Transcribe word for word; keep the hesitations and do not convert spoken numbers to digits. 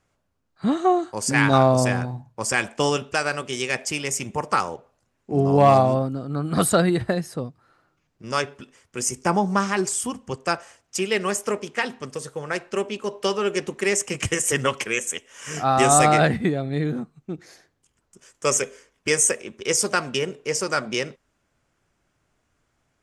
¡Ah! O sea, o sea, No. o sea, todo el plátano que llega a Chile es importado. No, no, Wow, no, no, no sabía eso. no hay, pl- pero si estamos más al sur, pues está, Chile no es tropical, pues entonces como no hay trópico, todo lo que tú crees que crece no crece. Piensa que, Ay, amigo. entonces, piensa, eso también, eso también